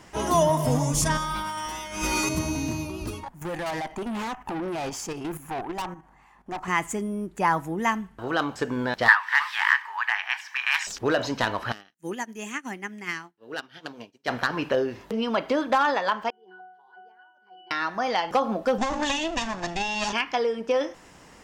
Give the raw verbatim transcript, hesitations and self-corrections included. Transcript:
Vừa rồi là tiếng hát của nghệ sĩ Vũ Lâm. Ngọc Hà xin chào Vũ Lâm. Vũ Lâm xin chào khán giả của đài ét bê ét. Vũ Lâm xin chào Ngọc Hà. Vũ Lâm đi hát hồi năm nào? Vũ Lâm hát năm một nghìn chín trăm tám mươi tư. Nhưng mà trước đó là Lâm phải học thợ giáo thầy nào mới là có một cái vốn liếng để mà mình đi hát cải lương chứ.